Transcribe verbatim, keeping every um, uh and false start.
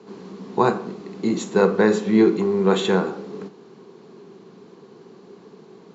What is the best view in Russia